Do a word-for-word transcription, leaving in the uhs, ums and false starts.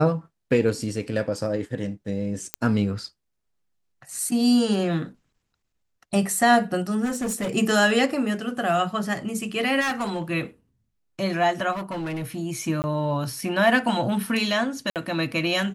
pero sí sé que le ha pasado a diferentes amigos. Sí, exacto. Entonces, este, y todavía que mi otro trabajo, o sea, ni siquiera era como que el real trabajo con beneficios, sino era como un freelance, pero que me querían